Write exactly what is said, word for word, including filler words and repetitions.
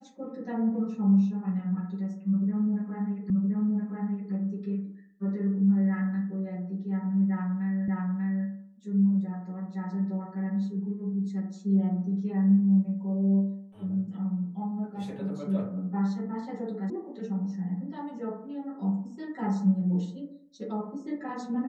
করতে তেমন কোনো সমস্যা হয় না। মাল্টিটাস্কিং বলতে যেমন মনে করেন আমি যেমন মনে করেন আমি একদিকে হয়তো এরকমভাবে রান্না করি, একদিকে আমি রান্নার রান্নার জন্য যা দর যা, যা দরকার আমি সেগুলো গুছাচ্ছি। একদিকে আমি মনে করো হুম, উম আম অন্য কাজ সেটা তো করছি। করতে পারবা। বাসায় বাসায় যত কাজ এগুলো করতে সমস্যা হয় না। কিন্তু আমি যখনই আমার অফিসের কাজ নিয়ে বসি, সে অফিসের কাজ মানে